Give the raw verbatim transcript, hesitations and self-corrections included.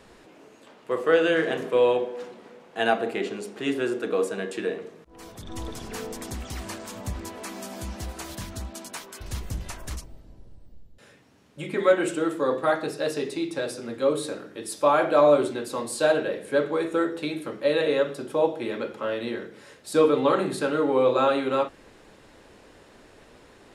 For further info and applications, please visit the Go Center today. You can register for a practice S A T test in the Go Center. It's five dollars and it's on Saturday, February thirteenth from eight A M to twelve P M at Pioneer. Sylvan Learning Center will allow you an opportunity